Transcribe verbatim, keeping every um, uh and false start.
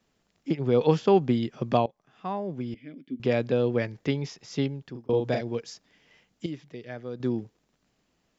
It will also be about how we help together when things seem to go backwards, if they ever do.